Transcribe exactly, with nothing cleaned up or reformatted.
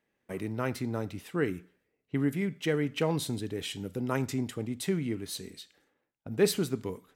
In nineteen ninety-three, he reviewed Jerry Johnson's edition of the nineteen twenty-two Ulysses, and this was the book